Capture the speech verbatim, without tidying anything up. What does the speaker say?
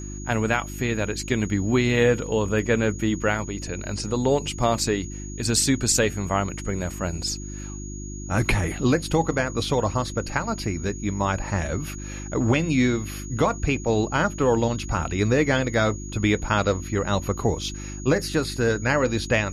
and without fear that it's going to be weird or they're going to be browbeaten. And so the launch party is a super safe environment to bring their friends. Okay, let's talk about the sort of hospitality that you might have when you've got people after a launch party and they're going to go to be a part of your Alpha course. Let's just uh, narrow this down